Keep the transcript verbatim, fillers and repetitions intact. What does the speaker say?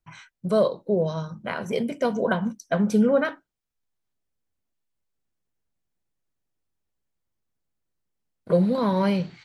vợ của đạo diễn Victor Vũ đóng đóng chính luôn á. Đúng rồi,